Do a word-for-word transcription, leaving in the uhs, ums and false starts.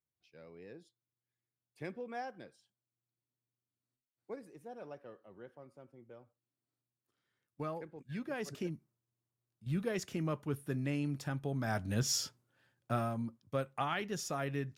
show is Temple Madness. What is is that a, like a, a riff on something, Bill? Well, Temple you guys came you guys came up with the name Temple Madness, um, but I decided